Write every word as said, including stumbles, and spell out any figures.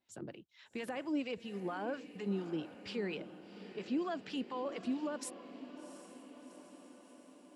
somebody. Because I believe if you love, then you lead, period. If you love people, if you love